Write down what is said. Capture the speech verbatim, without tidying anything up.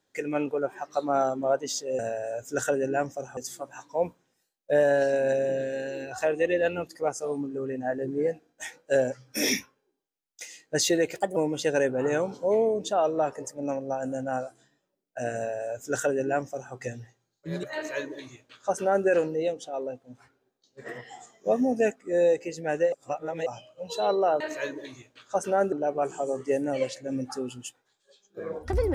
كلمه نقولها بحقها ما ما غاديش في الاخر ديال العام فرحوا تفهم بحقهم. الخير ديالي لانهم تكلاساو من الاولين عالميا. هادشي اللي كيقدموه ماشي غريب عليهم، وان شاء الله كنتمنى من الله اننا في الاخر ديال العام فرحوا كامل. خاصنا نديروا النيه وان شاء الله يكون والموضوع كيجمع دائما وان شاء الله خاصنا نديروا اللعبه الحضور ديالنا باش لا ما نتوجوش.